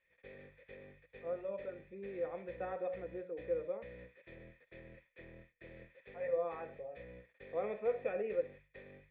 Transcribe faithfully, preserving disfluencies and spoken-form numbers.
اه، اللي هو كان فيه عمرو سعد واحمد رزق وكده، صح؟ ايوه، آه، عارفه عارفه. هو انا ما اتفرجتش عليه بس.